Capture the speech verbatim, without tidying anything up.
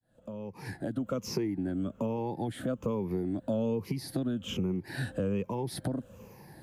O edukacyjnym, o oświatowym, o historycznym, o sportowym.